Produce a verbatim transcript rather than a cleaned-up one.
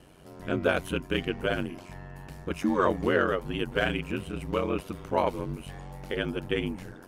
and that's a big advantage. But you are aware of the advantages as well as the problems and the dangers.